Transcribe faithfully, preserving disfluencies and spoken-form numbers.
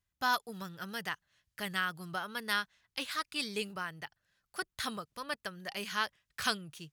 ꯑꯉꯛꯄ ꯎꯃꯪ ꯑꯃꯗ ꯀꯅꯥꯒꯨꯝꯕ ꯑꯃꯅ ꯑꯩꯍꯥꯛꯀꯤ ꯂꯦꯡꯕꯥꯟꯗ ꯈꯨꯠ ꯊꯝꯃꯛꯄ ꯃꯇꯝꯗ ꯑꯩꯍꯥꯛ ꯈꯪꯈꯤ ꯫